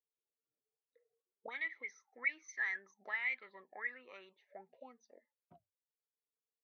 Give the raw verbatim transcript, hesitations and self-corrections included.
One of his three sons died at an early age from cancer.